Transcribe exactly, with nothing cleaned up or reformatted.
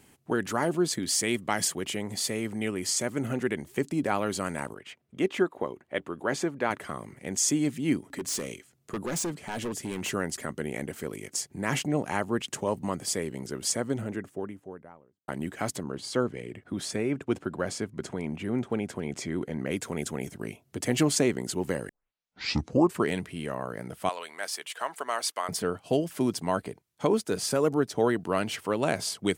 where drivers who save by switching save nearly seven hundred fifty dollars on average. Get your quote at Progressive dot com and see if you could save. Progressive Casualty Insurance Company and Affiliates. National average twelve-month savings of seven hundred forty-four dollars on new customers surveyed who saved with Progressive between June twenty twenty-two and May twenty twenty-three. Potential savings will vary. Support for N P R and the following message come from our sponsor, Whole Foods Market. Host a celebratory brunch for less with